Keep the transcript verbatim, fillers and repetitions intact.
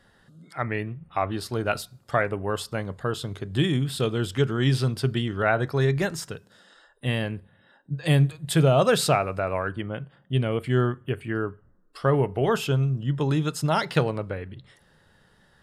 I mean, obviously that's probably the worst thing a person could do. So there's good reason to be radically against it. And and to the other side of that argument, you know, if you're if you're pro-abortion, you believe it's not killing a baby.